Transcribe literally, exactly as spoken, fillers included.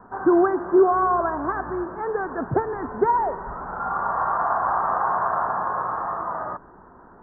to wish you all a happy Independence Day.